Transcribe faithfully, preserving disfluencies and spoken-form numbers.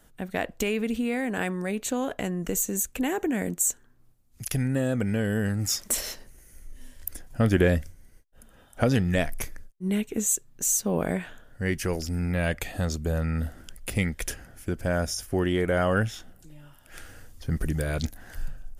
I've got David here, and I'm Rachel, and this is Cannabinerds. Cannabinerds. How's your day? How's your neck? Neck is sore. Rachel's neck has been kinked for the past forty-eight hours. Yeah. It's been pretty bad.